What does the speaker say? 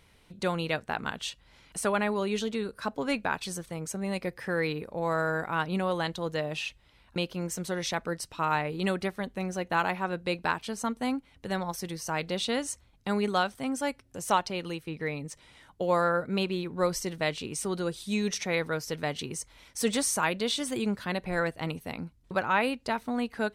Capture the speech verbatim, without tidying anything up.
don't eat out that much. So when I will usually do a couple of big batches of things, something like a curry or, uh, you know, a lentil dish, making some sort of shepherd's pie, you know, different things like that. I have a big batch of something, but then we'll also do side dishes. And we love things like the sauteed leafy greens or maybe roasted veggies. So we'll do a huge tray of roasted veggies. So just side dishes that you can kind of pair with anything. But I definitely cook